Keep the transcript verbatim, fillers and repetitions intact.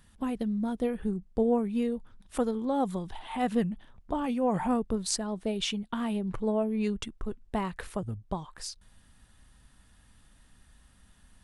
by the mother who bore you, for the love of heaven, by your hope of salvation, I implore you to put back for the box."